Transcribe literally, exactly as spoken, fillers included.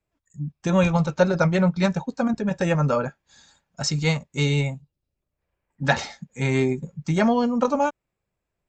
Tengo que contestarle también a un cliente, justamente me está llamando ahora. Así que, eh, dale, eh, te llamo en un rato más.